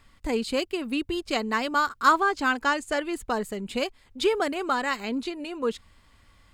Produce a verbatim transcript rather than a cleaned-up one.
થઈ છે કે વીપી ચેન્નાઈમાં આવા જાણકાર સર્વિસ પર્સન છે, જે મને મારા એન્જિનની મુશ્